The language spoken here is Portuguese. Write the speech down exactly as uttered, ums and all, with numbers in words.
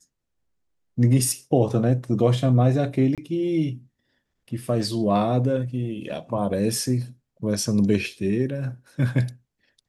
Ninguém se importa, né? Tu gosta mais é aquele que, que faz zoada, que aparece conversando besteira.